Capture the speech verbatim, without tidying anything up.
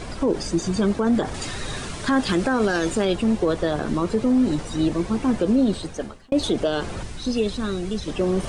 后息息相关的。他谈到了在中国的毛泽东以及文化大革命是怎么开始的，世界上历史中